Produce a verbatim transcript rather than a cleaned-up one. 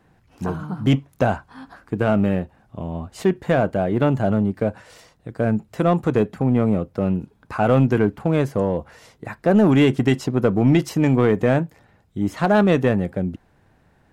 뭐 아. 밉다, 그 다음에 어, 실패하다 이런 단어니까 약간 트럼프 대통령의 어떤 발언들을 통해서 약간은 우리의 기대치보다 못 미치는 거에 대한 이 사람에 대한 약간